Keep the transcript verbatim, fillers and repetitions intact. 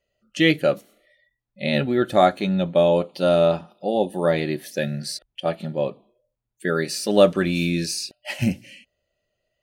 Jacob. And we were talking about uh, oh, a variety of things. Talking about various celebrities.